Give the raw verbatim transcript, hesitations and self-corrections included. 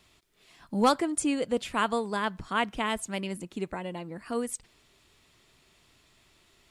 Welcome to the Travel Lab podcast. My name is Nikita Brown and I'm your host.